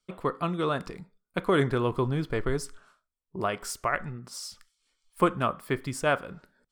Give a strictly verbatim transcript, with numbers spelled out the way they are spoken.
were unrelenting, according to local newspapers, like Spartans. Footnote fifty-seven.